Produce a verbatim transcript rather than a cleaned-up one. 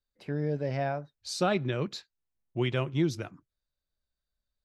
criteria they have? Side note, we don't use them.